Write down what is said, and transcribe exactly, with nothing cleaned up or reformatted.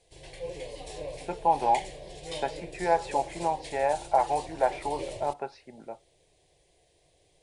Cependant, sa situation financière a rendu la chose impossible.